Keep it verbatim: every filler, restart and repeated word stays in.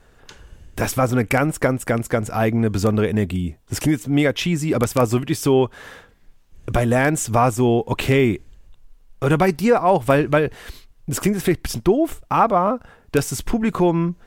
Das war so eine ganz, ganz, ganz, ganz eigene, besondere Energie. Das klingt jetzt mega cheesy, aber es war so wirklich so, bei Lance war so, okay, oder bei dir auch, weil, weil, das klingt jetzt vielleicht ein bisschen doof, aber dass das Publikum